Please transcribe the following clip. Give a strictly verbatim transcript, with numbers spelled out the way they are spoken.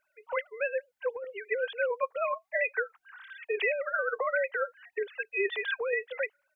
be quite minute to let you guys know about Anchor. If you haven't heard about Anchor, it's the easiest way to make